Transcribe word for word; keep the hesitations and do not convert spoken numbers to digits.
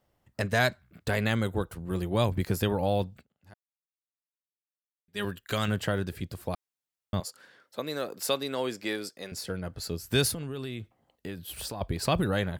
And that dynamic worked really well because they were all, they were gonna try to defeat the Flash. Else. Something that, something always gives in certain episodes. This one really is sloppy. Sloppy writing,